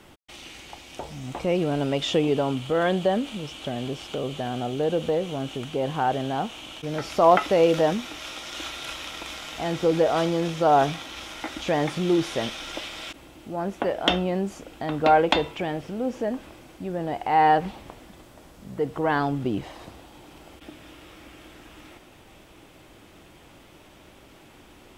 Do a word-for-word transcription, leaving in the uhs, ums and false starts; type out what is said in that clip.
Okay, you want to make sure you don't burn them. Just turn the stove down a little bit once it gets hot enough. You're going to saute them until the onions are translucent. Once the onions and garlic are translucent, you're going to add the ground beef.